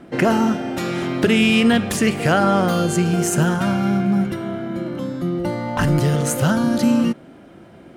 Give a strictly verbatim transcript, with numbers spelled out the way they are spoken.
Prý nepřichází sám, anděl stáří.